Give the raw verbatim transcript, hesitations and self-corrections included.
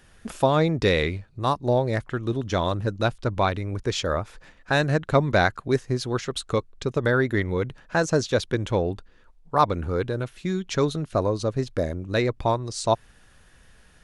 Fine day, not long after Little John had left abiding with the sheriff, and had come back with his worship's cook to the merry greenwood, as has just been told, Robin Hood and a few chosen fellows of his band lay upon the soft